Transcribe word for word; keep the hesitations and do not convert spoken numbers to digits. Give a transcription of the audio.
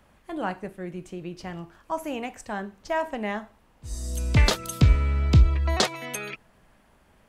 and like the Fruity T V channel. I'll see you next time. Ciao for now.